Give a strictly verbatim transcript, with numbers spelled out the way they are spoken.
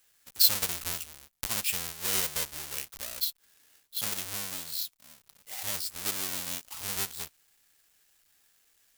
somebody who's punching way above your weight class, somebody who is has literally hundreds of